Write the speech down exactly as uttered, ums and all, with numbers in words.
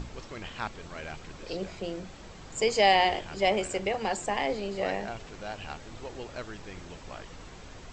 going to happen right after this. Enfim. Você já, já recebeu massagem? Já? Right after that happens, what will everything look like?